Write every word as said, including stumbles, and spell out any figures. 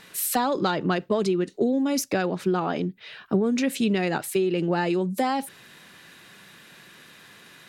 felt like my body would almost go offline. I wonder if you know that feeling where you're there